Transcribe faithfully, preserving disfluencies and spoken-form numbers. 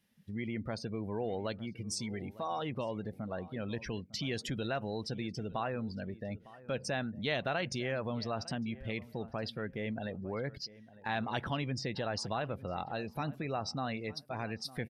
really impressive overall. Like you can see really far. You've got all the different, like, you know, literal tiers to the level, to the to the biomes and everything. But um, yeah, that idea of when was the last time you paid full price for a game and it worked, um, I can't even say Jedi Survivor for that. I, thankfully, last night it's had its